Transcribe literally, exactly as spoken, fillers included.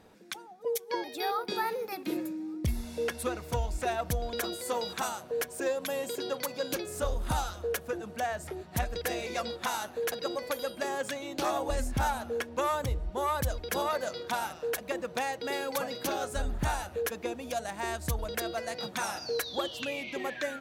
Joe Bandit. twenty-four seven, I'm so hot. See me, see the way you look so hot. I'm feeling blessed, every day I'm hot. I got my fire blazing, always hot. Burning, more up, more up, hot. I got the bad man running cause I'm hot. God gave me all I have, so I never like I'm hot. Watch me do my thing.